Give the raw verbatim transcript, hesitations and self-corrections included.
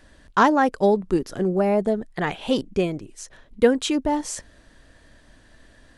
I like old boots and wear them, and I hate dandies. Don't you, Bess?